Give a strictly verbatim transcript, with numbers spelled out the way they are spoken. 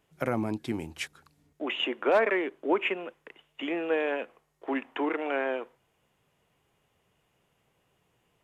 Роман Тюменчик. У сигары очень сильная культурная